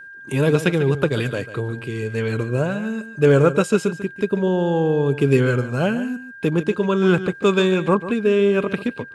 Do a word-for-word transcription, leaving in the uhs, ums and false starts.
Y una cosa que me gusta caleta es como que de verdad, de verdad te hace sentirte como que de verdad te mete como en el aspecto de roleplay de R P G, po.